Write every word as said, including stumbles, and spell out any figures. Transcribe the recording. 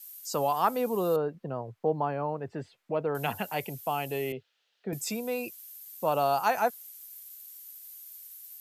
So I'm able to, you know, hold my own. It's just whether or not I can find a good teammate. But uh, I, I've